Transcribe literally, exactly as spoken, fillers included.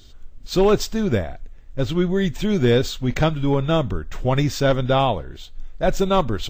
So let's do that. As we read through this, we come to a number, twenty-seven dollars. That's a number, so